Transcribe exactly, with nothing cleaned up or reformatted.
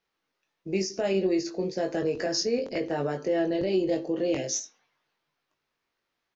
Bizpahiru hizkuntzatan ikasi eta batean ere irakurri ez.